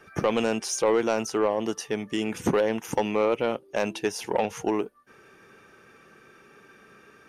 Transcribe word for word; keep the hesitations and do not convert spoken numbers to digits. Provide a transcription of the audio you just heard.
Prominent storylines surrounded him being framed for murder and his wrongful